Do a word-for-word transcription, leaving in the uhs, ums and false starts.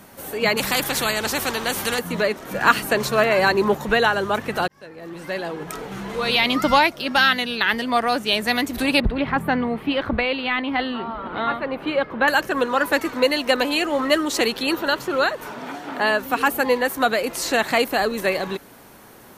يعني خايفه شويه. انا شايفه ان الناس دلوقتي بقت احسن شويه، يعني مقبله على الماركت اكتر، يعني مش زي الاول. ويعني انطباعك ايه بقى عن عن المره دي؟ يعني زي ما انت بتقولي كده، بتقولي حاسه انه في اقبال، يعني هل آه. حاسه ان في اقبال اكتر من المره اللي فاتت من الجماهير ومن المشاركين في نفس الوقت، آه فحاسه ان الناس ما بقتش خايفه قوي زي قبل.